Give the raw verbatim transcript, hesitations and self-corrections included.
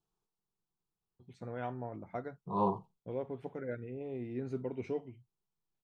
في ثانويه عامه ولا حاجه. اه. والله كنت بفكر يعني ايه ينزل برضو شغل،